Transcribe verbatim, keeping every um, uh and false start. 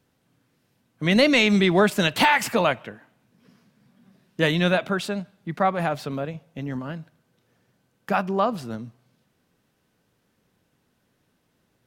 I mean, they may even be worse than a tax collector. Yeah, you know that person? You probably have somebody in your mind. God loves them.